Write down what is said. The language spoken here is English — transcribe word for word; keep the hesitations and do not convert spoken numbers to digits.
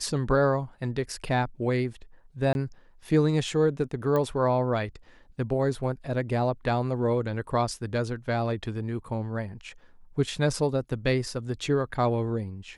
Dick's sombrero and Dick's cap waved. Then, feeling assured that the girls were all right, the boys went at a gallop down the road and across the desert valley to the Newcomb Ranch, which nestled at the base of the Chiricahua Range.